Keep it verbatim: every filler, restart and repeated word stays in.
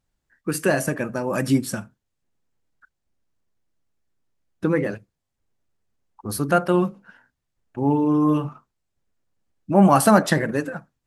कुछ तो ऐसा करता है वो अजीब सा। तुम्हें क्या लगता? खुश होता तो वो वो मौसम अच्छा कर देता।